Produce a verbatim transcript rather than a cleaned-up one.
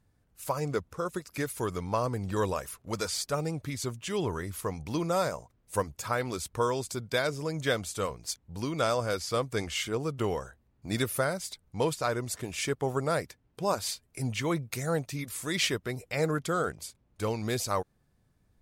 Find the perfect gift for the mom in your life with a stunning piece of jewelry from Blue Nile. From timeless pearls to dazzling gemstones, Blue Nile has something she'll adore. Need it fast? Most items can ship overnight. Plus, enjoy guaranteed free shipping and returns. Don't miss our